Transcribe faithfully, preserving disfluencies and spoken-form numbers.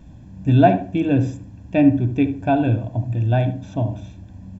the light pillars tend to take colour of the light source